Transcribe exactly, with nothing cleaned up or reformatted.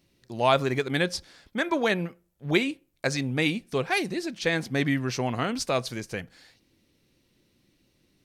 lively to get the minutes. Remember when we, as in me, thought, hey, there's a chance maybe Richaun Holmes starts for this team.